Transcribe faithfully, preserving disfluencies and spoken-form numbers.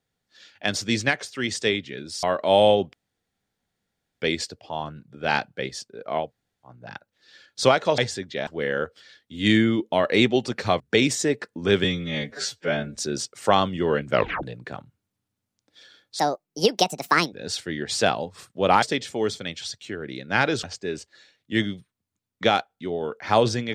And so these next three stages are all based upon that base, all on that. So I call I suggest where you are able to cover basic living expenses from your investment income. So you get to define this for yourself. What I stage four is financial security, and that is is you've got your housing